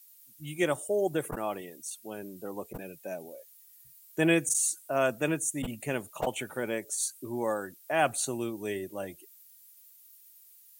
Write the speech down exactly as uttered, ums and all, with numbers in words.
you get a whole different audience when they're looking at it that way. Then it's uh, then it's the kind of culture critics who are absolutely like